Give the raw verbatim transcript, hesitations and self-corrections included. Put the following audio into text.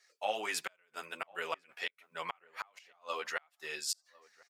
always better than the number eleven pick, no matter how shallow a draft is.